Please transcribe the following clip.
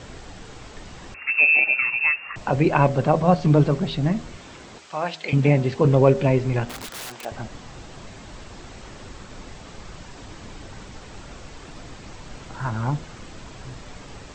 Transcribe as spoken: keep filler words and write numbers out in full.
अभी आप बताओ, बहुत सिंपल सा क्वेश्चन है। फर्स्ट इंडियन जिसको नोबेल प्राइज मिला क्या था? हाँ